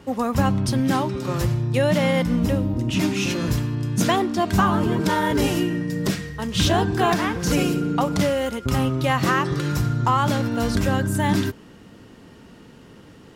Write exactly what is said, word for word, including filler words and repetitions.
We're up to no good. You didn't do what you should. Spent up all your money on sugar and tea. Oh, did it make you happy? All of those drugs and